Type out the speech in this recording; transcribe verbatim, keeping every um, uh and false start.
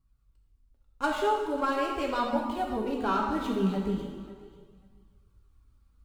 અશોક કુમારે તેમાં મુખ્ય ભૂમિકા ભજવી હતી.